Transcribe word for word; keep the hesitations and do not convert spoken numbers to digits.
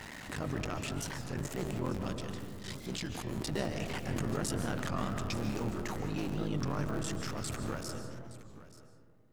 coverage options that fit your budget. Get your quote today at Progressive dot com to join the over twenty-eight million drivers who trust Progressive.